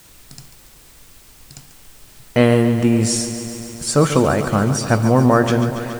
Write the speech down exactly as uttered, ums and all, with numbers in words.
And these social icons have more margin